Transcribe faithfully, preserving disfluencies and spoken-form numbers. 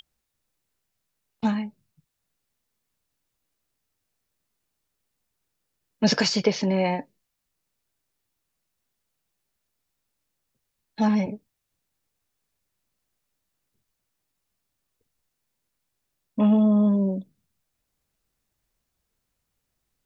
はい。難しいですね。はい。うーん。